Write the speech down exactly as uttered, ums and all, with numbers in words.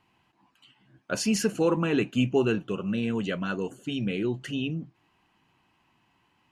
Así se forma el equipo del torneo llamado Female Team.